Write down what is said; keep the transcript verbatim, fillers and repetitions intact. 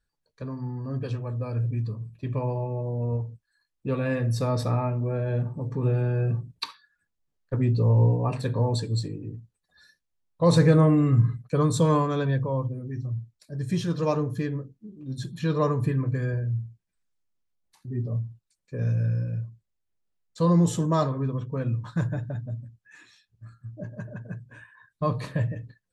che non, non mi piace guardare, capito? Tipo violenza, sangue, oppure, capito, altre cose così. Cose che non, che non sono nelle mie corde, capito? È difficile trovare un film, difficile trovare un film che, capito? Che sono musulmano, capito per quello. Ok.